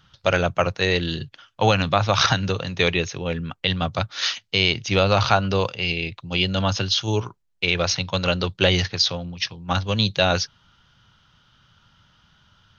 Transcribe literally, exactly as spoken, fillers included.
para la parte del, o bueno, vas bajando, en teoría, según el, ma- el mapa, eh, si vas bajando, eh, como yendo más al sur, eh, vas encontrando playas que son mucho más bonitas,